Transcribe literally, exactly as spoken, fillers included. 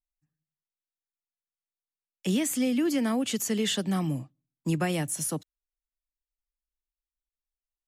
Если люди научатся лишь одному — не бояться собственного